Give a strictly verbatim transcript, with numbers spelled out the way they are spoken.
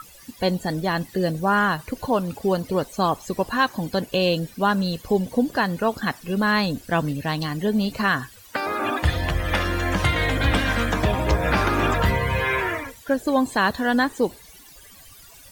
เป็นสัญญาณเตือนว่าทุกคนควรตรวจสอบสุขภาพของตนเองว่ามีภูมิคุ้มกันโรคหัดหรือไม่เรามีรายงานเรื่องนี้ค่ะกระทรวงสาธารณสุข